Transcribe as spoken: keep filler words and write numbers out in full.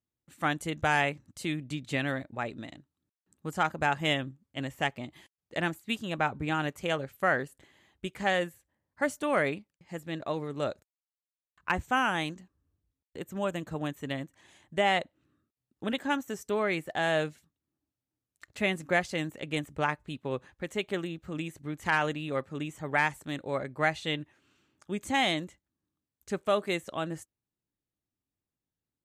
fronted by two degenerate white men. We'll talk about him in a second. And I'm speaking about Breonna Taylor first because her story has been overlooked. I find it's more than coincidence that when it comes to stories of transgressions against Black people, particularly police brutality or police harassment or aggression, we tend to focus on the